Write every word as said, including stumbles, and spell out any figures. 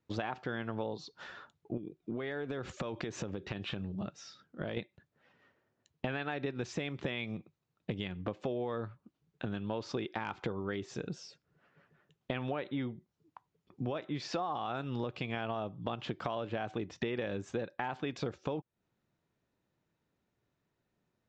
after intervals, where their focus of attention was, right? And then I did the same thing again before and then mostly after races. And what you what you saw in looking at a bunch of college athletes' data is that athletes are focused